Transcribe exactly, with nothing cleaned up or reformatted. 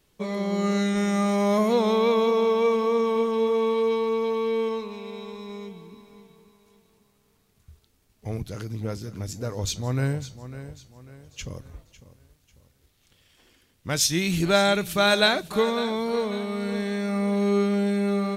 ما معتقدیم که حضرت مسیح در آسمان چهار مسیح بر فلک